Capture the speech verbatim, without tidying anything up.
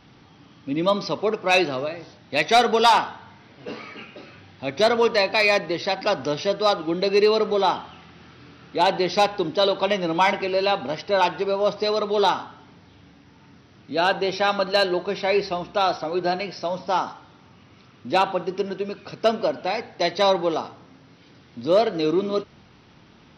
Minimum support price हवं आहे, ह्याच्यावर बोला. ह्याच्यावर बोलताय का? या देशातला दहशतवाद गुंडगिरीवर बोला. या देशात तुमच्या लोकांनी निर्माण केलेल्या भ्रष्ट राज्यव्यवस्थेवर बोला. या देशामधल्या लोकशाही संस्था, संविधानिक संस्था ज्या पद्धतीने तुम्ही खतम करताय त्याच्यावर बोला. जर नेहरूंवर